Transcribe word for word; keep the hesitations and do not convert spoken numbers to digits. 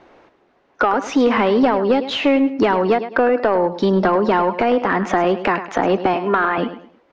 嗰次喺又一村又一居度見到有雞蛋仔格仔餅賣